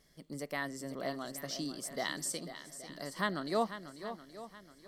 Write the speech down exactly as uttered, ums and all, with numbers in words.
Niin se käänsi sen sulle englanniksi, she's dancing. Hän on jo.